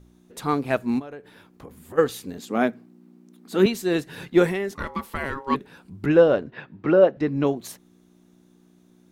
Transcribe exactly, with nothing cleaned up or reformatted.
tongue have muttered perverseness, right? So he says, your hands are defiled with blood. Blood denotes